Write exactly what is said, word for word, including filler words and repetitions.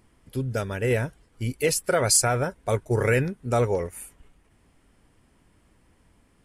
longitud de marea i és travessada pel corrent del Golf.